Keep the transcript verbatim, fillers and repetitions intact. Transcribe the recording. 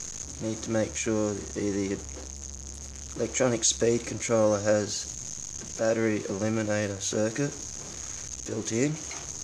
need to make sure the electronic speed controller has a battery eliminator circuit built in.